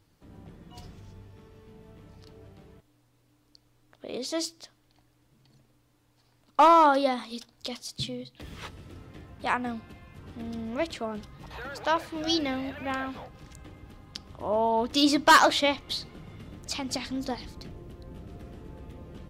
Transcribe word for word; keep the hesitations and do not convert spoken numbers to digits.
Wait, is this? Oh yeah, you get to choose. Yeah, I know. Mm, which one? Start from Reno now. Oh, these are battleships. Ten seconds left.